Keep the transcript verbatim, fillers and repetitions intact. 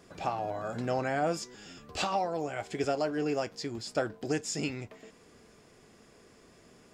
power, known as Power Lift, because I'd like, really like to start blitzing